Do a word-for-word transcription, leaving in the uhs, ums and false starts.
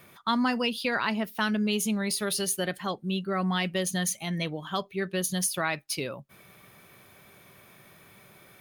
On my way here, I have found amazing resources that have helped me grow my business, and they will help your business thrive too.